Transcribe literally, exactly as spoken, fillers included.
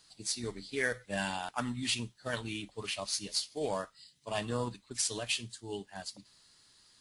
You can see over here that I'm using currently Photoshop C S four, but I know the quick selection tool has